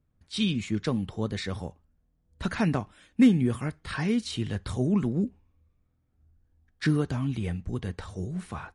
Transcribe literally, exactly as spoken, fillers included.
继续挣脱的时候，他看到那女孩抬起了头颅，遮挡脸部的头发